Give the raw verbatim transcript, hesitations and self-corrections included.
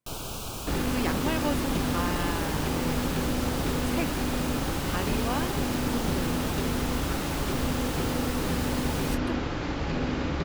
그 양말 벗은 발, 색, 다리와